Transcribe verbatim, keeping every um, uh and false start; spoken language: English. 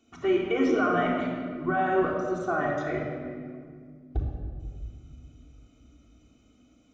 the Islamic Row Society.